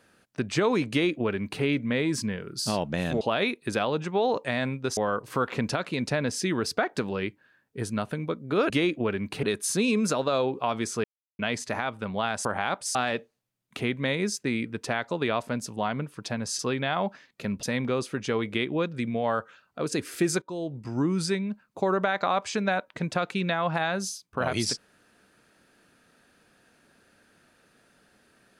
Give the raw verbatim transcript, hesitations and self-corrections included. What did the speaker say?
The Joey Gatewood and Cade Mays news. Oh, man. Play is eligible, and the score for Kentucky and Tennessee, respectively, is nothing but good. Gatewood and Cade, it seems, although obviously nice to have them last, perhaps. Uh, Cade Mays, the, the tackle, the offensive lineman for Tennessee now, can same goes for Joey Gatewood, the more, I would say, physical, bruising quarterback option that Kentucky now has. Perhaps. Oh,